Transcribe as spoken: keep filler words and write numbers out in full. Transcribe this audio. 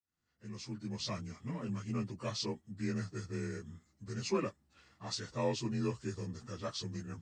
en los últimos años, ¿no? Imagino en tu caso vienes desde Venezuela hacia Estados Unidos, que es donde está Jacksonville,